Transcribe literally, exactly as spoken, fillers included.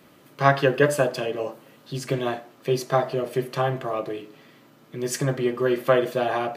Pacquiao gets that title, he's going to face Pacquiao a fifth time probably. And it's going to be a great fight if that happens.